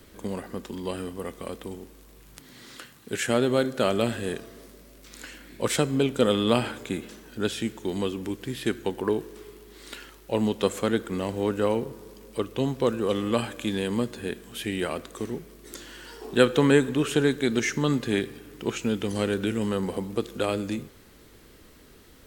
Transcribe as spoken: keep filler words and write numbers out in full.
व रहमतुल्लाहि व बरकातुहू। इरशाद बारी ताला है, और सब मिलकर अल्लाह की रस्सी को मजबूती से पकड़ो और मुतफरिक न हो जाओ, और तुम पर जो अल्लाह की नेमत है उसे याद करो। जब तुम एक दूसरे के दुश्मन थे तो उसने तुम्हारे दिलों में मोहब्बत डाल दी